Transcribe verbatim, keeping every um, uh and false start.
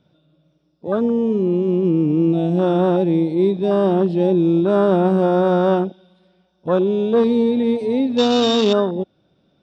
والنهار إذا جلاها والليل إذا يغشاها